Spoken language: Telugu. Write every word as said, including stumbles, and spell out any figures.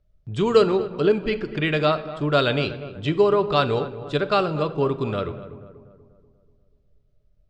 జూడోను ఒలింపిక్ క్రీడగా చూడాలని జిగోరో కానో చిరకాలంగా కోరుకున్నారు.